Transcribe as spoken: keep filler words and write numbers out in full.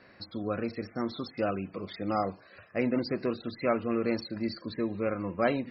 sua reinserção social e profissional. Ainda no setor social, João Lourenço disse que o seu governo vai